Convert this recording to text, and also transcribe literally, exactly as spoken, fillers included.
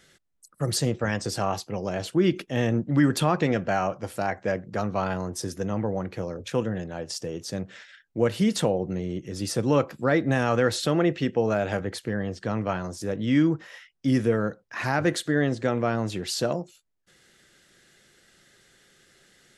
from Saint Francis Hospital last week, and we were talking about the fact that gun violence is the number one killer of children in the United States. And what he told me is, he said, look, right now, there are so many people that have experienced gun violence that you either have experienced gun violence yourself,